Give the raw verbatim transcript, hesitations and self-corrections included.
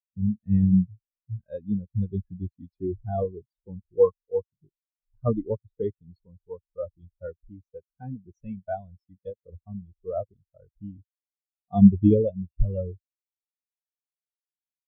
and, and uh, you know, kind of introduce you to how it's going to work, or how the orchestration is going to work throughout the entire piece. That's kind of the same balance you get for the harmony throughout the entire piece. Um, the viola and the cello